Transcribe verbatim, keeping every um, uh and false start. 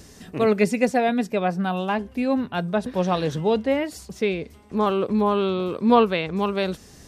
Però el que sí que sabem és que vas anar al Lactium, et vas posar les botes... Sí, molt, molt, molt bé, molt bé els